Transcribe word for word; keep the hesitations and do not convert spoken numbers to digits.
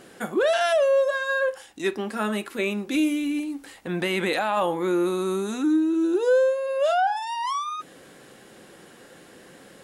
You can call me Queen Bee, and baby I'll rule.